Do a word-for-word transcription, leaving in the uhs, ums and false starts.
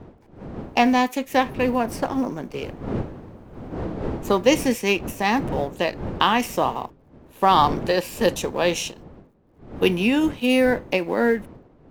And that's exactly what Solomon did. So this is the example that I saw from this situation. When you hear a word